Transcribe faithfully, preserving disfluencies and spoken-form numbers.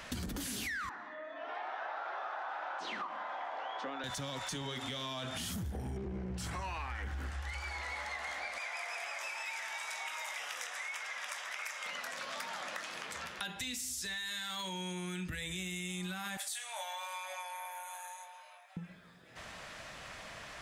Trying to talk to a god. Time. At this sound, bringing life to all.